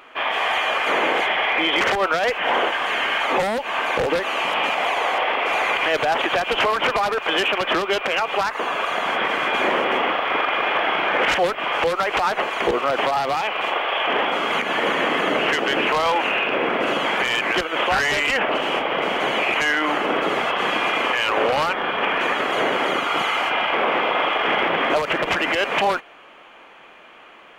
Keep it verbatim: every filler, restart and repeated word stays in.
Easy forward and right. Hold. Hold it. And baskets at this forward survivor. Position looks real good. Paint out slack. Forward. Forward and right five. Forward and right five. Aye. Two big twelve. And giving the slack. Thank you. Two. And one. That one took a pretty good. Forward.